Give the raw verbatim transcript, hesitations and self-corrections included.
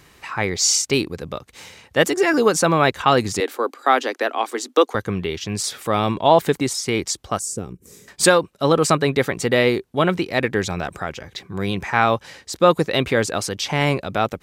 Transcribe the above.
entire state with a book. That's exactly what some of my colleagues did for a project that offers book recommendations from all fifty states plus some. So, a little something different today. One of the editors on that project, Maureen Powell, spoke with N P R's Elsa Chang about the